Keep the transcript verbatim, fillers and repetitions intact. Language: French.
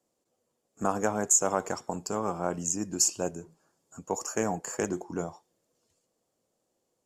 Margaret Sarah Carpenter a réalisé de Slade, un portrait en craie de couleur.